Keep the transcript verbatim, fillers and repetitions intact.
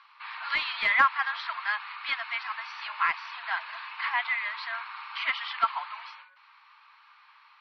所以也让他的手呢变得非常的细滑细嫩。看来这人参确实是个好东西。